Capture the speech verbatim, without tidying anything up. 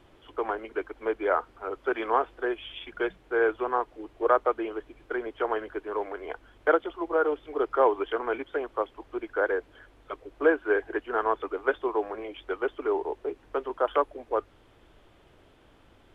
sută mai mic decât media țării noastre și că este zona cu, cu rata de investiții străine cea mai mică din România. Iar acest lucru are o singură cauză, și anume lipsa infrastructurii care să cupleze regiunea noastră de vestul României și de vestul Europei, pentru că așa cum poate